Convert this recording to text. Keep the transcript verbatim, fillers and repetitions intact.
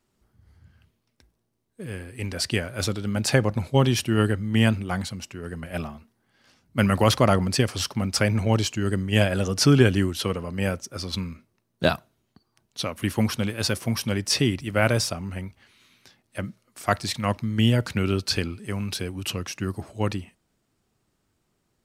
øh, end der sker. Altså, det, man taber den hurtige styrke mere end den langsomme styrke med alderen. Men man kunne også godt argumentere for, så skulle man træne den hurtige styrke mere allerede tidligere i livet, så der var mere, altså sådan... Ja. Så fordi funktionali- altså funktionalitet i hverdagssammenhæng er faktisk nok mere knyttet til evnen til at udtrykke styrke hurtigt,